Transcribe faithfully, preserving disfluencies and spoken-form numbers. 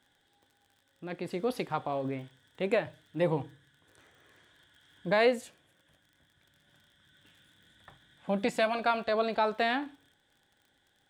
ना किसी को सिखा पाओगे। ठीक है, देखो गाइज फोर्टी सेवन का हम टेबल निकालते हैं।